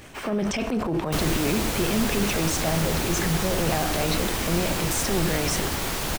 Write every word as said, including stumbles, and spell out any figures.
From a technical point of view, the M P three standard is completely outdated, and yet it's still very simple.